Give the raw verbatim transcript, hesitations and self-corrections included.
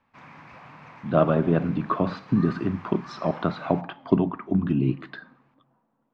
Dabei werden die Kosten des Inputs auf das Hauptprodukt umgelegt.